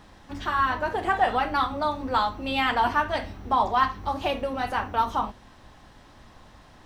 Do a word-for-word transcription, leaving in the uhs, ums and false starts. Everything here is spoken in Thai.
ค่ะก็คือถ้าเกิดว่าน้องลงบล็อกเนี่ยแล้วถ้าเกิดบอกว่าโอเคดูมาจากบล็อกของ